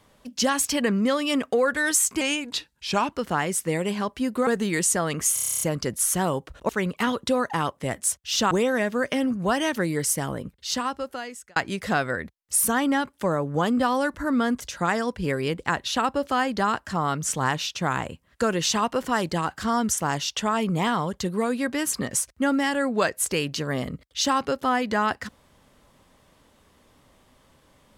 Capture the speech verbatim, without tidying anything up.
Just hit a million orders stage? Shopify's there to help you grow. Whether you're selling scented soap or offering outdoor outfits, shop wherever and whatever you're selling. Shopify's got you covered. Sign up for a one dollar per month trial period at shopify.com slash try. Go to shopify.com slash try now to grow your business, no matter what stage you're in. Shopify dot com.